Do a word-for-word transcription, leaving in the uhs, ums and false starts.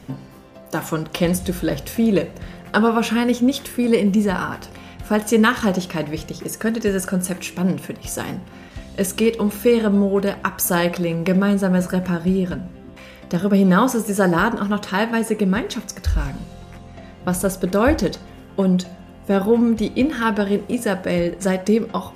Davon kennst du vielleicht viele, aber wahrscheinlich nicht viele in dieser Art. Falls dir Nachhaltigkeit wichtig ist, könnte dieses Konzept spannend für dich sein. Es geht um faire Mode, Upcycling, gemeinsames Reparieren. Darüber hinaus ist dieser Laden auch noch teilweise gemeinschaftsgetragen. Was das bedeutet und warum die Inhaberin Isabel seitdem auch